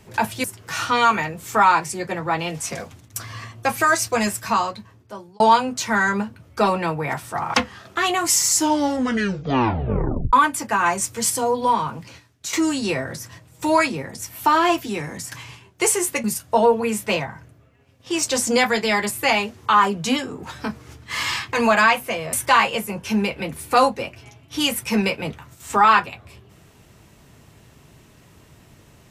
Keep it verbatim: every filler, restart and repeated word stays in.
a few common frogs you're going to run into. The first one is called the long-term go-nowhere frog. I know so many on to guys for so long, two years, four years, five years. This is the who's always there. He's just never there to say, I do. And what I say is, this guy isn't commitment phobic, he's commitment frogic.